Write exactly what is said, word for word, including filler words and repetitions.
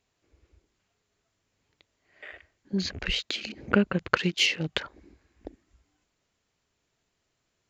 запусти как открыть счет